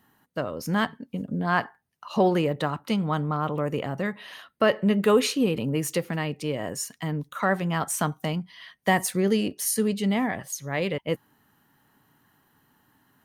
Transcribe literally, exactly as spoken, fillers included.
those, not, you know, not wholly adopting one model or the other, but negotiating these different ideas and carving out something that's really sui generis, right? It,